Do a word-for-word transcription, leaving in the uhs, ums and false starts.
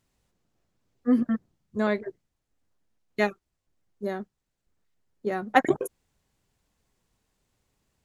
Mhm. No, I agree. Yeah, yeah, yeah. I think